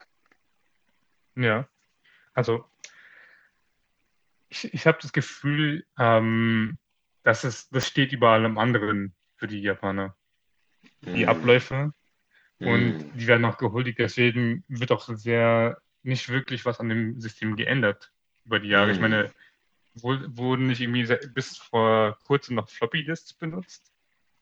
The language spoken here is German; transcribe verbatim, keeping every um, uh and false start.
Ja, also ich, ich habe das Gefühl, ähm, dass es, das steht über allem anderen für die Japaner. Die Mm, Abläufe und mm, die werden auch gehuldigt. Deswegen wird auch sehr nicht wirklich was an dem System geändert über die Jahre. Ich mm. meine, wo, wurden nicht irgendwie se- bis vor kurzem noch Floppy Disks benutzt?